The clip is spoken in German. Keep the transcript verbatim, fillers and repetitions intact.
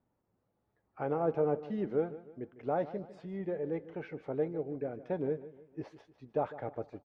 Eine Alternative mit gleichem Ziel der elektrischen Verlängerung der Antenne ist die Dachkapazität.